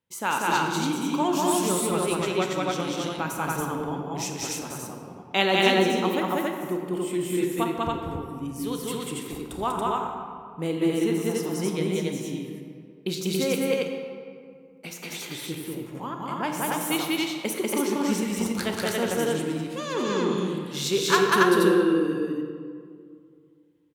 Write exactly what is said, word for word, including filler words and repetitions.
Ça, j'ai dit, quand je suis en soirée, je vois que je ne passe pas un moment, je ne passe pas un moment. Elle a dit, en fait, en fait donc, donc tu ne le fais pas pour les autres, tu le fais pour toi, toi, mais les autres sont négatives. Et je disais, est-ce que je le fais pour moi? Est-ce que quand je me dis très très très, je me dis, j'ai hâte de...